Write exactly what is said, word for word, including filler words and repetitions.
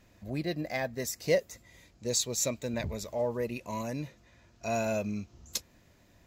We didn't add this kit. This was something that was already on um,